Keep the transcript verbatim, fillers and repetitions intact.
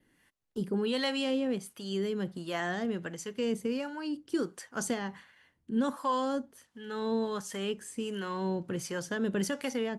Y como yo la vi a ella vestida y maquillada, me pareció que se veía muy cute. O sea, no hot, no sexy, no preciosa. Me pareció que se veía